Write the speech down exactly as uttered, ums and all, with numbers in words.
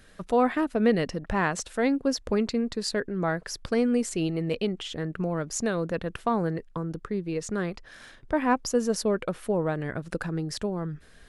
Before half a minute had passed, Frank was pointing to certain marks plainly seen in the inch and more of snow that had fallen on the previous night, perhaps as a sort of forerunner of the coming storm.